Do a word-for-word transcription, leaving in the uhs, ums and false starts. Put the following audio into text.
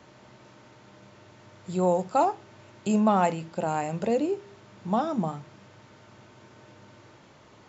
Елка и Мари Краймбрери мама.